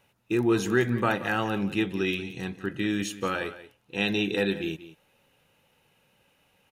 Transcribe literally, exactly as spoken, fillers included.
It was written by Alan Gibney and produced by Annie Edeby.